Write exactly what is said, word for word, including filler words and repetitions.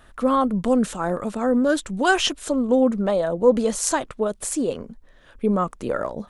grand bonfire of our most worshipful Lord Mayor will be a sight worth seeing," remarked the Earl.